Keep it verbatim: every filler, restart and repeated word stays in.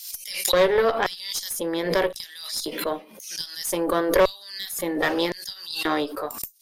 este pueblo hay un yacimiento arqueológico, donde se encontró un asentamiento minoico.